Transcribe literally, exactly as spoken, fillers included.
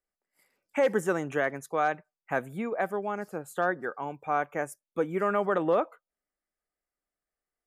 Hey Brazilian Dragon Squad, have you ever wanted to start your own podcast but you don't know where to look?